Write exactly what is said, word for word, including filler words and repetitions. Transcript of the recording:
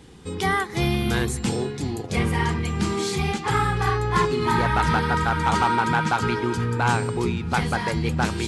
carré, mince contour, des abeilles couchées, papa, papa. Il y a papa, papa, papa, maman, barbidou, barbouille, barbabelle et barbidou.